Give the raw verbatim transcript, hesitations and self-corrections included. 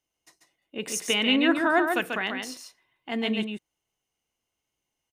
expanding your current footprint, and then you